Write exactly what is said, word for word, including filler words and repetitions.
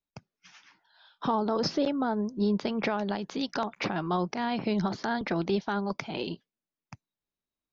何老師問現正在荔枝角長茂街勸學生早啲返屋企